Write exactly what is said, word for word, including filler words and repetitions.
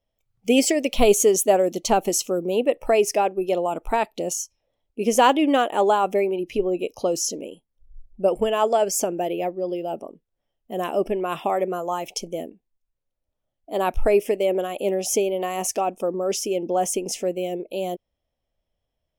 These are the cases that are the toughest for me, but praise God we get a lot of practice because I do not allow very many people to get close to me. But when I love somebody, I really love them. And I open my heart and my life to them. And I pray for them and I intercede and I ask God for mercy and blessings for them. And